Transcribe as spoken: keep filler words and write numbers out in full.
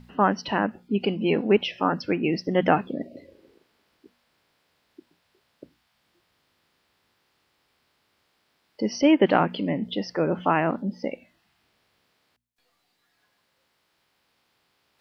Fonts tab, you can view which fonts were used in a document. To save the document, just go to File and Save.